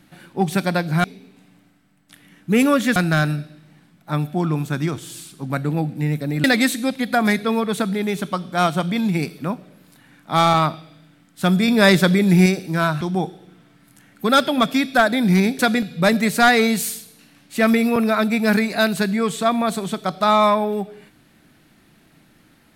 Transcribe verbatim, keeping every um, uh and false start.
ug sa kadaghan. Mingon siya tanan ang pulong sa Dios ug madungog nini kanila. Nagisgot kita mahitungod usab nini sa pag uh, sa binhi, no? Ah, uh, sambingay sa binhi nga tubo. Kung atong makita dinhi sa twenty-six, siya mingon nga ang gingarian sa Dios sama sa usa ka tawo